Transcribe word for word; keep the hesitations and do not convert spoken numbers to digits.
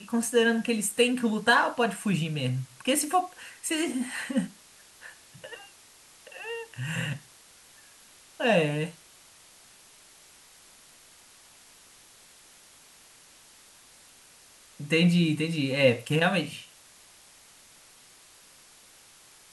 considerando que eles têm que lutar ou pode fugir mesmo? Porque se for. Se... É. Entendi, entendi. É, porque realmente.